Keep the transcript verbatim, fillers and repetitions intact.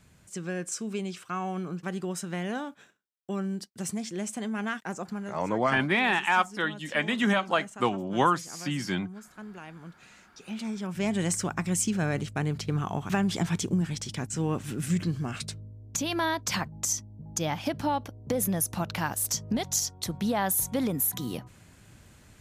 Festival, zu wenig Frauen und war die große Welle. Und das lässt dann immer nach, als ob man das. I don't know why. And then after you, and then you have like the worst season. Man muss dranbleiben. Und je älter ich auch werde, desto aggressiver werde ich bei dem Thema auch, weil mich einfach die Ungerechtigkeit so wütend macht. Thema Takt, der Hip-Hop-Business-Podcast mit Tobias Wilinski.